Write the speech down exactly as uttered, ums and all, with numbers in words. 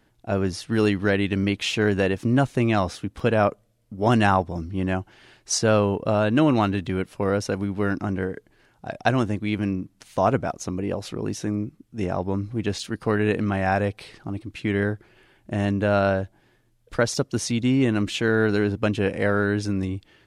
I was really ready to make sure that if nothing else, we put out one album, you know. So uh, no one wanted to do it for us. We weren't under, I, I don't think we even thought about somebody else releasing the album. We just recorded it in my attic on a computer and uh, pressed up the C D, and I'm sure there was a bunch of errors in the